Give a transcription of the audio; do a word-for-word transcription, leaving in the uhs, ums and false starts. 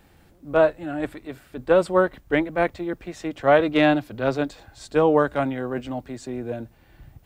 But you know, if, if it does work, bring it back to your P C, try it again. If it doesn't still work on your original P C, then